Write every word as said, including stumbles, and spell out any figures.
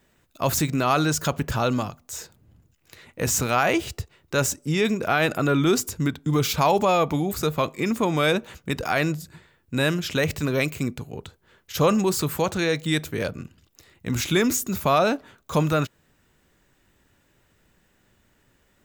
auf Signale des Kapitalmarkts. Es reicht, dass irgendein Analyst mit überschaubarer Berufserfahrung informell mit einem schlechten Ranking droht. Schon muss sofort reagiert werden. Im schlimmsten Fall kommt dann